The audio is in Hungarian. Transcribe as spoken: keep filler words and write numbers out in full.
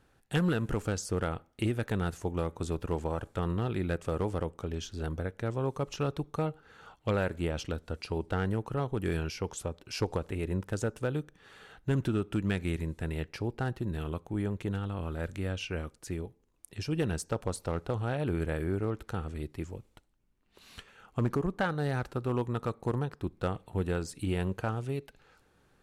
Emlen professzora éveken át foglalkozott rovartannal, illetve a rovarokkal és az emberekkel való kapcsolatukkal, allergiás lett a csótányokra, hogy olyan sokszat, sokat érintkezett velük, nem tudott úgy megérinteni egy csótányt, hogy ne alakuljon ki nála allergiás reakció. És ugyanezt tapasztalta, ha előre őrölt kávét ivott. Amikor utána járt a dolognak, akkor megtudta, hogy az ilyen kávét